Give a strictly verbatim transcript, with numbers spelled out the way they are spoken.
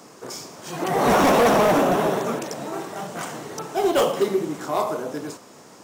And they don't pay me to be confident, they just